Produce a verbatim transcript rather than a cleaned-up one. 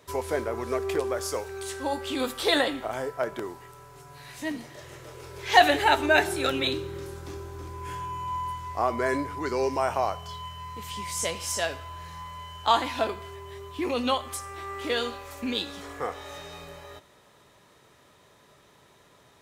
To offend, I would not kill my soul. Talk you of killing? I, I do. Then heaven have mercy on me. Amen, with all my heart. If you say so, I hope you will not kill me. Huh.